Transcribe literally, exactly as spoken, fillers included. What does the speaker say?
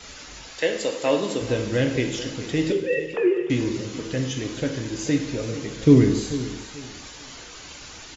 Tens of thousands of them rampaged to potato fields and potentially threatened the safety of Olympic tourists.